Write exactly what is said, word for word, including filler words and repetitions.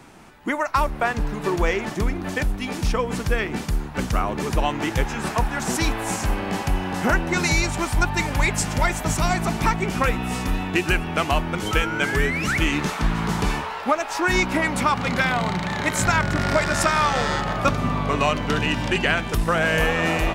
We were out Vancouver way doing fifteen shows a day. The crowd was on the edges of their seats. Hercules was lifting weights twice the size of packing crates. He'd lift them up and spin them with his feet. When a tree came toppling down, it snapped with quite a sound. The people underneath began to pray.